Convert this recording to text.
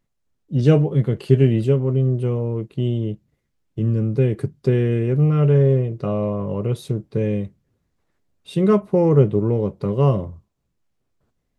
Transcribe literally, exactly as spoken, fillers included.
잊어버, 그러니까 길을 잊어버린 적이 있는데, 그때 옛날에 나 어렸을 때 싱가포르에 놀러 갔다가